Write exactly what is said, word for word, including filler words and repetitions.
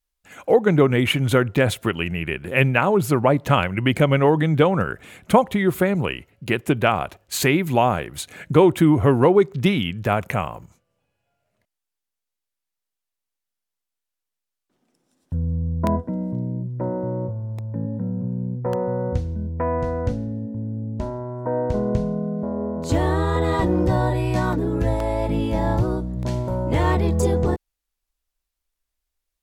Organ donations are desperately needed, and now is the right time to become an organ donor. Talk to your family. Get the dot. Save lives. Go to heroic deed dot com. John and Goldie on the radio. ninety-two